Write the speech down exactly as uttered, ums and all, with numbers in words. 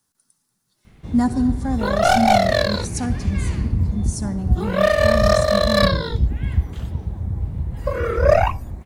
Nothing further is known with certainty concerning King Orla's companion.